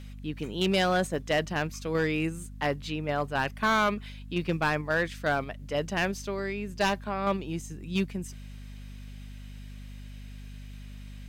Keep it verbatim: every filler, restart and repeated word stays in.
You can email us at deadtimestories at gmail dot com. You can buy merch from deadtimestories dot com. You, you can...